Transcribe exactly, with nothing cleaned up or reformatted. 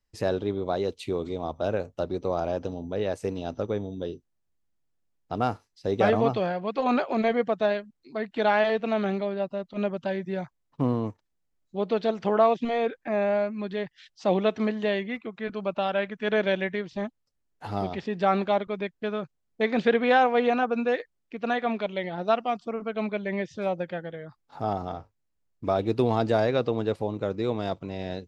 Salary भी भाई अच्छी होगी वहां पर, तभी तो आ रहा है तो मुंबई, ऐसे नहीं आता कोई मुंबई। है ना? सही कह भाई रहा हूँ वो ना? तो है, वो तो उन्हें उन्हें भी पता है। भाई किराया इतना महंगा हो जाता है, तो उन्हें बता ही दिया। हम्म। वो तो चल थोड़ा उसमें अ, मुझे सहूलत मिल जाएगी, क्योंकि तू बता रहा है कि तेरे रिलेटिव्स हैं। तो हाँ। किसी जानकार को देख के तो, लेकिन फिर भी यार वही है ना, बंदे कितना ही कम कर लेंगे, हजार पाँच सौ रुपये कम कर लेंगे, इससे ज़्यादा क्या करेगा। हाँ हाँ। बाकी तू वहाँ जाएगा तो मुझे फ़ोन कर दियो, मैं अपने